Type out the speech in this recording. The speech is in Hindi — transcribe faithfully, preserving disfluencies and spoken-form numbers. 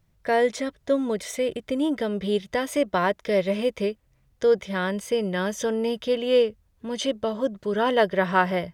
कल जब तुम मुझसे इतनी गंभीरता से बात कर रहे थे तो ध्यान से न सुनने के लिए मुझे बहुत बुरा लग रहा है।